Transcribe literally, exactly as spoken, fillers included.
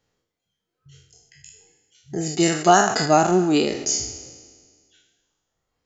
сбербанк ворует